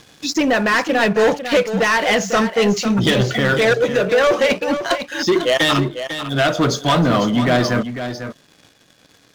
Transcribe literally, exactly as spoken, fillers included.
Interesting that Mac and I both picked that as something to compare with the building. See, and, and that's what's fun though. You guys have, you guys have.